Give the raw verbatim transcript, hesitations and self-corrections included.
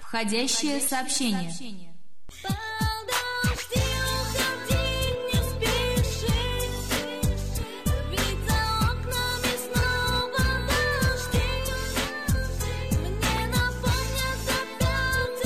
Входящее сообщение. Подожди, уходи, не спеши, ведь за окнами снова дожди. Мне напомнят опять